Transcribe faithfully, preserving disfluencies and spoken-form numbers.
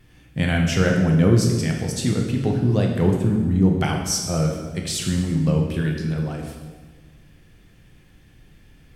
And I'm sure everyone knows examples too of people who like go through real bouts of extremely low periods in their life.